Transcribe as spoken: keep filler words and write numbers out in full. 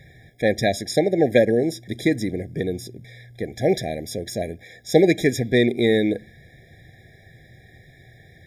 Fantastic. Some of them are veterans. The kids even have been in, I'm getting tongue-tied, I'm so excited. Some of the kids have been in